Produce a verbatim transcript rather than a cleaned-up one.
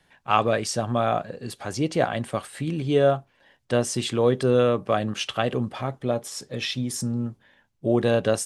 Aber ich sag mal, es passiert ja einfach viel hier, dass sich Leute bei einem Streit um den Parkplatz erschießen oder dass